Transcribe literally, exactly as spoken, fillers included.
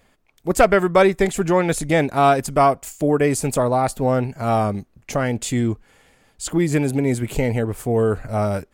What's up, everybody? Thanks for joining us again. Uh, it's about four days since our last one. Um, trying to squeeze in as many as we can here before uh,